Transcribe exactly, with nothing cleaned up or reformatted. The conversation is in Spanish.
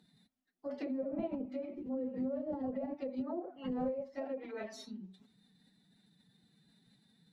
Posteriormente, volvió el madre anterior una vez se arregló el asunto.